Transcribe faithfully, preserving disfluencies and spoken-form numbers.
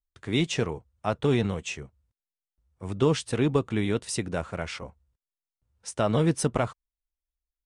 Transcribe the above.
к вечеру, а то и ночью. В дождь рыба клюет всегда хорошо. Становится прохладно.